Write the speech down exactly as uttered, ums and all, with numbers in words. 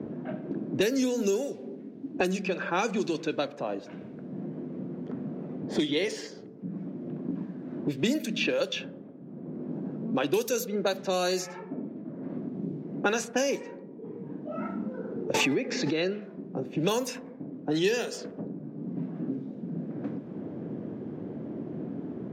then you'll know, and you can have your daughter baptized. So yes, we've been to church, my daughter's been baptized, and I stayed. A few weeks again, a few months, and years.